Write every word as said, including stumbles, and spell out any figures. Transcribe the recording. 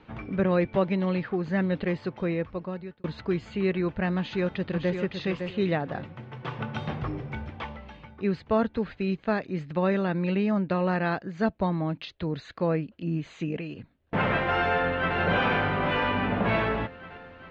Broj poginulih u zemljotresu koji je pogodio Tursku i Siriju premašio četrdeset šest hiljada. I u sportu FIFA izdvojila milion dolara za pomoć Turskoj i Siriji.